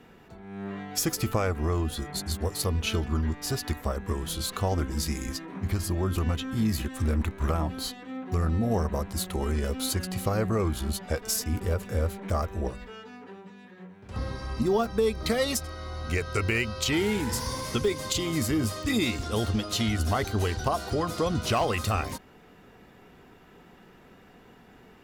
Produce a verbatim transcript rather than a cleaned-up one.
sixty-five roses is what some children with cystic fibrosis call their disease because the words are much easier for them to pronounce. Learn more about the story of sixty-five roses at C F F dot org. You want big taste? Get the Big Cheese. The Big Cheese is the ultimate cheese microwave popcorn from Jolly Time.